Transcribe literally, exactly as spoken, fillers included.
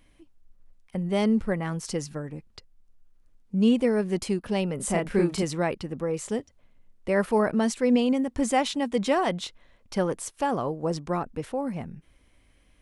and then pronounced his verdict. Neither of the two claimants had proved his right to the bracelet, therefore it must remain in the possession of the judge till its fellow was brought before him.